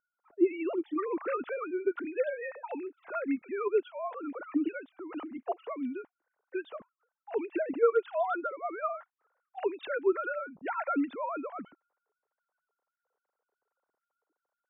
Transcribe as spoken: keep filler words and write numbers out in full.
검찰보다는 야당이 좋아한다고 하면